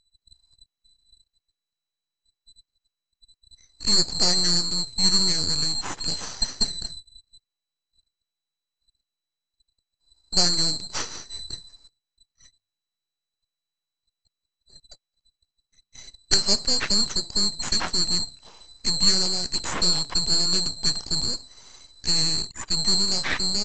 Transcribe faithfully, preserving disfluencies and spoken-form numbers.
Evet, ben gördüm. Yürümüyor bile işte. Ben gördüm. E, hatta sana çok komik bir şey söyleyeyim. E, bir aralar X tarafta dolanıyorduk dedikodu. E, işte Gönül aslında